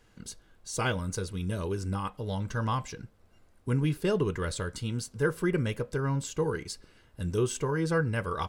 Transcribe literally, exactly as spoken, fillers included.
Silence, as we know, is not a long-term option. When we fail to address our teams, they're free to make up their own stories, and those stories are never